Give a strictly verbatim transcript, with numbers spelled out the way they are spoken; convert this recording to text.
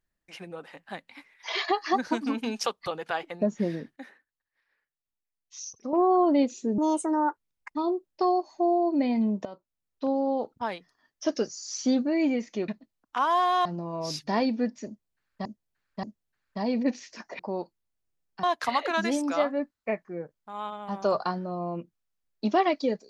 いるので、はい。ちょっとね、大変。確かに。そうですね。その、関東方面だと、はい。ちょっと渋いですけど、ああの、大仏、だだ大仏とか、こう、あ、鎌倉ですか？神社仏閣。ああと、あの、茨城だと